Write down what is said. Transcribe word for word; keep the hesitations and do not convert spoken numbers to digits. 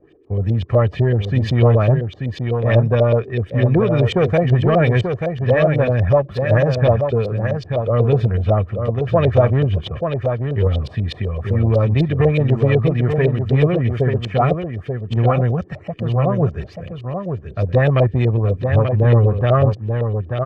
for these parts here of C C O land. And uh, if you're new to the show, thanks for joining us. Dan uh, helps, has helped uh, our listeners out for twenty-five years or so. twenty-five years here on C C O. If you uh, need to bring in your vehicle to your favorite dealer, your favorite shop, you're wondering what the heck is wrong with this thing? Uh, Dan might be able to help narrow it down. Narrow it down.